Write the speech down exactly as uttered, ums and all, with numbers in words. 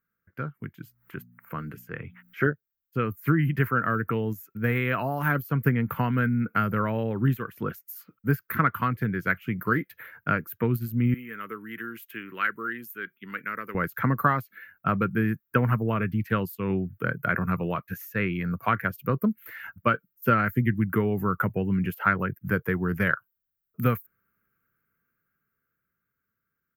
which is just fun to say. Sure. So three different articles. They all have something in common. Uh, they're all resource lists. This kind of content is actually great. Uh, exposes me and other readers to libraries that you might not otherwise come across, uh, but they don't have a lot of details, so that I don't have a lot to say in the podcast about them. But uh, I figured we'd go over a couple of them and just highlight that they were there. The